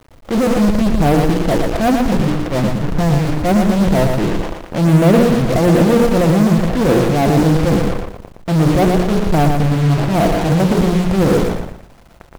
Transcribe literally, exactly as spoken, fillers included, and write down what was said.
It is indeed hard to set constantly from something healthy, and emotions are always what a woman feels rather than thinks, and the depths of passion in the heart are never been feared.